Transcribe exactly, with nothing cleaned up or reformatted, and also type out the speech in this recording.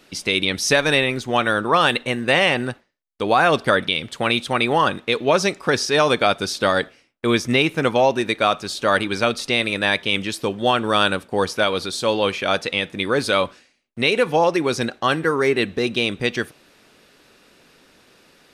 Stadium, seven innings, one earned run, and then the wild card game, twenty twenty-one. It wasn't Chris Sale that got the start. It was Nathan Eovaldi that got the start. He was outstanding in that game. Just the one run, of course, that was a solo shot to Anthony Rizzo. Nate Eovaldi was an underrated big game pitcher.